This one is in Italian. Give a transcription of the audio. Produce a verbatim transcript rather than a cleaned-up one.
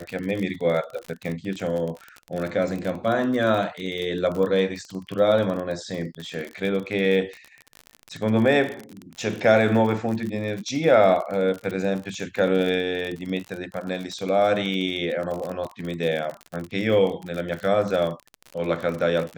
che a me mi riguarda, perché anch'io c'ho- ho una casa in campagna e la vorrei ristrutturare, ma non è semplice. Credo che, secondo me, cercare nuove fonti di energia, eh, per esempio cercare di mettere dei pannelli solari è una- un'ottima idea. Anche io nella mia casa ho la caldaia al